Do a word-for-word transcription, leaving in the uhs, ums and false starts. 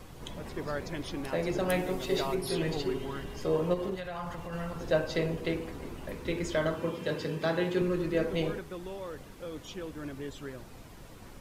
Let's give our attention now to God's holy word. So নতুন যারা entrepreneur হতে যাচ্ছেন, টেক টেক স্টার্টআপ করতে যাচ্ছেন, তাদের জন্য যদি আপনি